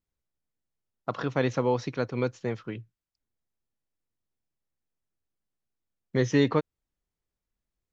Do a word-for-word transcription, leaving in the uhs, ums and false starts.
Après, il fallait savoir aussi que la tomate, c'était un fruit. Mais c'est quand